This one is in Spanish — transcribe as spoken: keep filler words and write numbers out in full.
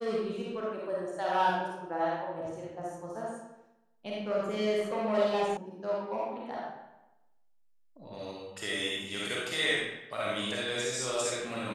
difícil porque pues estaba acostumbrada a comer ciertas cosas. Entonces, como el asunto complicado. Ok, yo creo que para mí tal vez eso va a ser como lo